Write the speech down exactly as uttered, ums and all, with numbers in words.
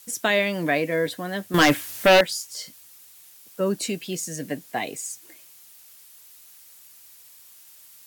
Aspiring writers, one of my first go-to pieces of advice.